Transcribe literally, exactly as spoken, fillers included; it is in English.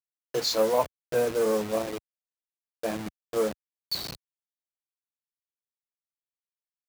is a lot further away than Uranus.